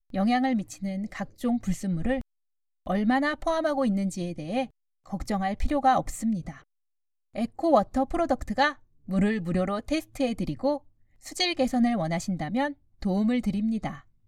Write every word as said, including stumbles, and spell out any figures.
영향을 미치는 각종 불순물을 얼마나 포함하고 있는지에 대해 걱정할 필요가 없습니다. 에코워터 프로덕트가 물을 무료로 테스트해드리고 수질 개선을 원하신다면 도움을 드립니다.